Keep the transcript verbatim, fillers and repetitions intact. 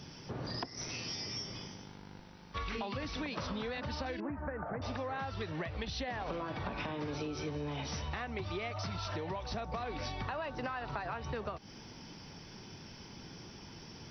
On this week's new episode, we spend twenty-four hours with Rhett Michelle. Life back home is easier than this. And meet the ex who still rocks her boat. I won't deny the fact I've still got